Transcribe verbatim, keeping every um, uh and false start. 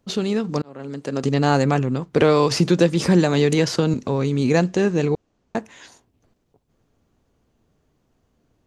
Estados Unidos, bueno, realmente no tiene nada de malo, ¿no? Pero si tú te fijas, la mayoría son o inmigrantes de algún lugar.